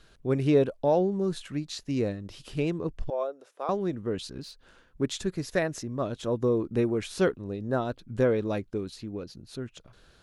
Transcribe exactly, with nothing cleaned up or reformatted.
When he had almost reached the end, he came upon the following verses, which took his fancy much, although they were certainly not very like those he was in search of.